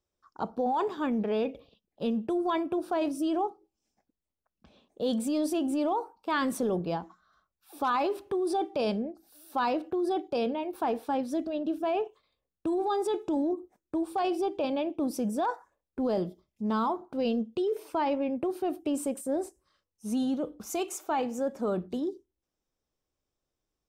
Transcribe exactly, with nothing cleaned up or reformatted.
Upon hundred into one two five zero, एक zero से एक जीरो कैंसिल हो गया, फाइव टू ज़ा टेन, फाइव टू ज़ा टेन एंड फाइव फाइव ज़ा ट्वेंटी फाइव, टू वन ज़ा टू, टू फाइव ज़ा टेन एंड टू सिक्स ज़ा twelve. Now twenty-five into fifty-six is zero, six five is thirty,